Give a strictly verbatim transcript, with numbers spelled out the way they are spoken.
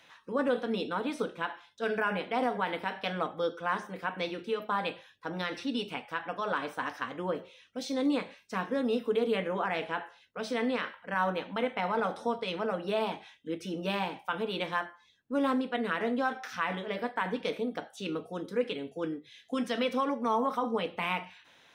หรือว่าโดนตำหนิน้อยที่สุดครับจนเราเนี่ยได้รางวัลนะครับแกนหลอบเบอร์คลาสนะครับในยุคที่โอป้าเนี่ยทำงานที่ ดี แท็ก ครับแล้วก็หลายสาขาด้วยเพราะฉะนั้นเนี่ยจากเรื่องนี้คุณได้เรียนรู้อะไรครับเพราะฉะนั้นเนี่ยเราเนี่ยไม่ได้แปลว่าเราโทษตัวเองว่าเราแย่หรือทีมแย่ฟังให้ดีนะครับเวลามีปัญหาเรื่องยอดขายหรืออะไรก็ตามที่เกิดขึ้นกับทีมของคุณธุรกิจของคุณคุณจะไม่โทษลูกน้องว่าเขาห่วยแตก